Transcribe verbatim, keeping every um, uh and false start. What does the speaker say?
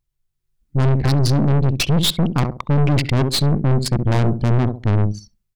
Man kann sie in die tiefsten Abgründe stürzen und sie bleibt dennoch ganz.